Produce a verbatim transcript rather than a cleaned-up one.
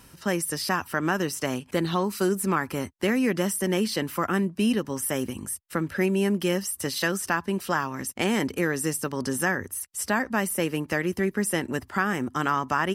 place to shop for Mother's Day than Whole Foods Market. They're your destination for unbeatable savings, from premium gifts to show-stopping flowers and irresistible desserts. Start by saving thirty-three percent with Prime on all body